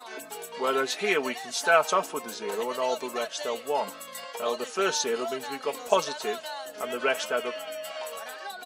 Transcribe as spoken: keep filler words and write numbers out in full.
Whereas here we can start off with a zero and all the rest are one. Now the first zero means we've got positive and the rest add up